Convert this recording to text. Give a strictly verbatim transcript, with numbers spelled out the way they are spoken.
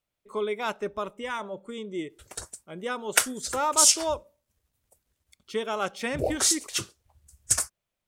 collegate, partiamo, quindi andiamo su sabato. C'era la Championship,